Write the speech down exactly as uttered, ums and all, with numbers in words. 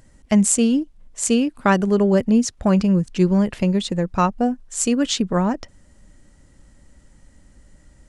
And see, see, cried the little Whitneys, pointing with jubilant fingers to their papa. See what she brought.